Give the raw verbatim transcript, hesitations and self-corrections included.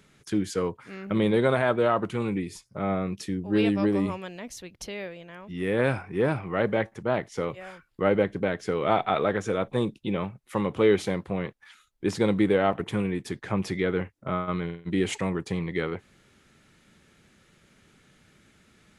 too. So mm-hmm. I mean, they're gonna have their opportunities um, to well, really, we have really. Oklahoma next week too. You know. Yeah, yeah, right back to back. So yeah. right back to back. So I, I, like I said, I think you know, from a player standpoint, it's going to be their opportunity to come together um, and be a stronger team together.